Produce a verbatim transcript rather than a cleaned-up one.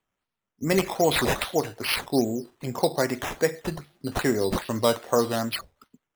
Many courses taught at the school incorporate expected materials from both programs.